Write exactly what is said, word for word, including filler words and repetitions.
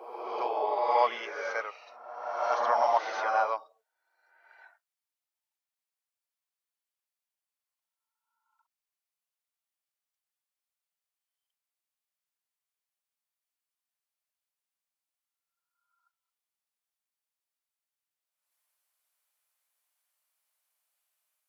hobby de ser astrónomo aficionado.